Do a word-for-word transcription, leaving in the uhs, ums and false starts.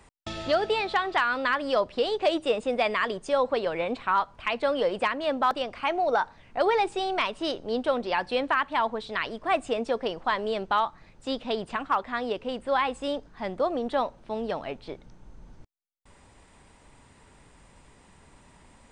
油电双涨，哪里有便宜可以捡，现在哪里就会有人潮。台中有一家面包店开幕了，而为了吸引买气，民众只要捐发票或是拿一块钱就可以换面包，既可以抢好康，也可以做爱心，很多民众蜂拥而至。